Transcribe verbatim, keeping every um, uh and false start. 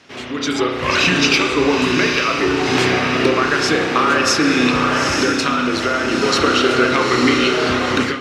Which is a, a huge chunk of what we make out here. But like I said, I see their time as valuable, especially if they're helping me become